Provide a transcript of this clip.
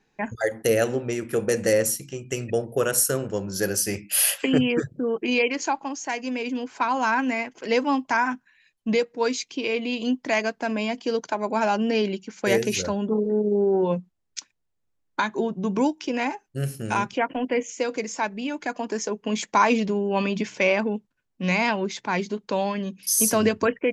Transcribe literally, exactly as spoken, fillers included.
O martelo meio que obedece quem tem bom coração, vamos dizer assim. Isso, e ele só consegue mesmo falar, né, levantar depois que ele entrega também aquilo que estava guardado nele, que foi a Exato. questão do a- o- do Brook, né? A Uhum. que aconteceu, que ele sabia o que aconteceu com os pais do Homem de Ferro, né? Os pais do Tony. Então, Sim. depois que